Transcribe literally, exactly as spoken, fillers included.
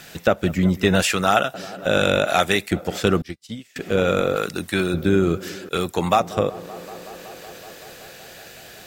étape d'unité nationale, euh, avec pour seul objectif euh, de, de euh, combattre